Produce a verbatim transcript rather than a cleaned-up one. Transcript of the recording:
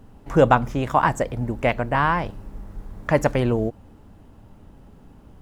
เผื่อบางทีเขาอาจจะเอ็นดูแกก็ได้ใครจะไปรู้